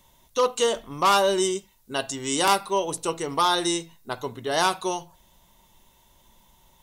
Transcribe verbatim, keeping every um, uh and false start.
Toke mbali na T V yako, usitoke mbali na kompyuta yako.